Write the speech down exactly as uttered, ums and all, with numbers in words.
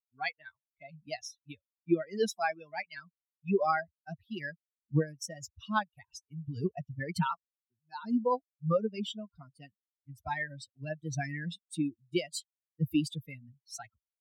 right now. Okay? Yes, you. You are in this flywheel right now. You are up here where it says podcast in blue at the very top. Valuable motivational content inspires web designers to ditch the feast or famine cycle.